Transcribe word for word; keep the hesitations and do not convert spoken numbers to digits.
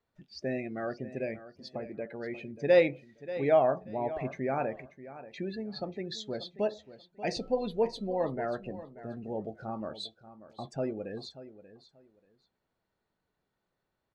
Staying American today, despite the decoration. Today, we are, while patriotic, choosing something Swiss. But I suppose what's more American than global commerce? I'll tell you what is.